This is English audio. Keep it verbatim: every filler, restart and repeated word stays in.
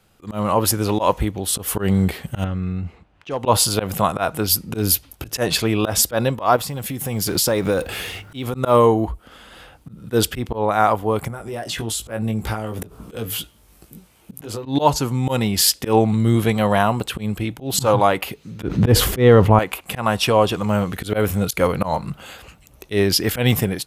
at the moment. Obviously, there's a lot of people suffering um, job losses and everything like that. There's there's potentially less spending, but I've seen a few things that say that even though there's people out of work and that the actual spending power of, the, of there's a lot of money still moving around between people. So like th- this fear of like, can I charge at the moment because of everything that's going on is, if anything, it's